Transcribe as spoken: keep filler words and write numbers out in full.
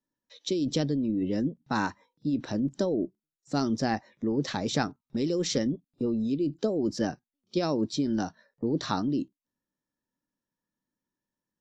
这一家的女人把一盆豆放在炉台上，没留神，有一粒豆子掉进了炉膛里。